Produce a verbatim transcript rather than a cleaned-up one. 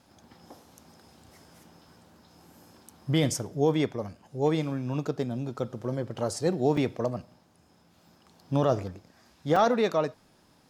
B answer ஓவிய புலவன். ஓவிய நூலின் நுணுக்கத்தை நன்கு கற்று புலமை பெற்ற ஆசிரியர் ஓவிய புலவன். நூறாவது கேள்வி. யாருடைய கால